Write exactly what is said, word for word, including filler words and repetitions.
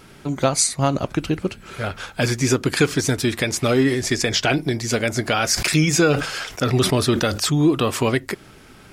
im Glashahn abgedreht wird? Ja, also dieser Begriff ist natürlich ganz neu, ist jetzt entstanden in dieser ganzen Gaskrise. Das muss man so dazu oder vorweg